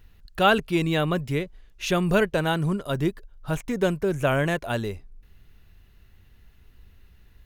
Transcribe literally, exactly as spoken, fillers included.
काल केनियामध्ये शंभर टनांहून अधिक हस्तिदंत जाळण्यात आले.